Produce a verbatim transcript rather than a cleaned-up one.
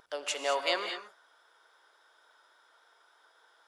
Don't you know him?